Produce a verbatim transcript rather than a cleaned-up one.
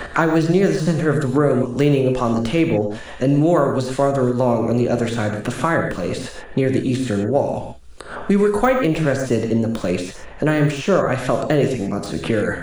I was near the center of the room, leaning upon the table, and Moore was farther along on the other side of the fireplace, near the eastern wall. We were quite interested in the place, and I am sure I felt anything but secure.